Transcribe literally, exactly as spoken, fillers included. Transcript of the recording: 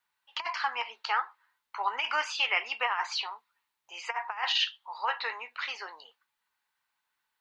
et quatre Américains pour négocier la libération des Apaches retenus prisonniers.